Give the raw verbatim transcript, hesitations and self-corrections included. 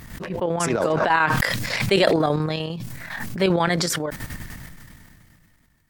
People want to go back. They get lonely. They want to just work.